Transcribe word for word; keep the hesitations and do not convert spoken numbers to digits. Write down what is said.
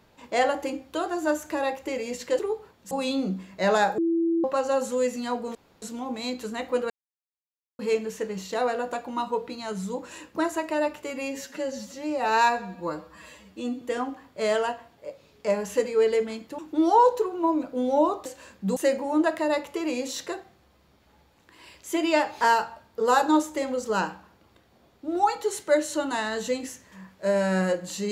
ela tem todas as características ruim. Ela usa roupas azuis em alguns momentos, né? Quando o reino celestial, ela está com uma roupinha azul com essas características de água. Então, ela é, seria o elemento. Um outro, um outro do segunda característica seria a, lá nós temos lá muitos personagens uh, de